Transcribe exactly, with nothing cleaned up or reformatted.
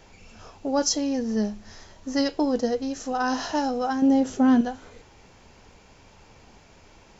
What is the wood if I have any friend?